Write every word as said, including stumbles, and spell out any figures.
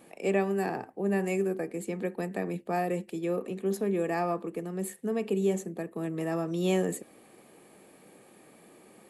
Era una, una anécdota que siempre cuentan mis padres, que yo incluso lloraba porque no me, no me quería sentar con él, me daba miedo.